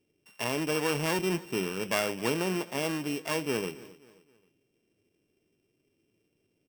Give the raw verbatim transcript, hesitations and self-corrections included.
and they were held in fear by women and the elderly.